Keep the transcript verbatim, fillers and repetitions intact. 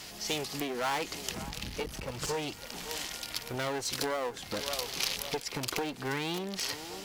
seems to be right. It's complete. I know this is gross, but it's complete greens.